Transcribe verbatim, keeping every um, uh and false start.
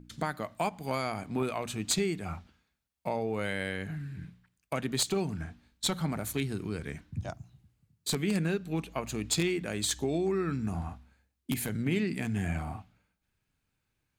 bare gør oprør mod autoriteter og, øh, og det bestående, så kommer der frihed ud af det. Ja. Så vi har nedbrudt autoriteter i skolen og i familierne og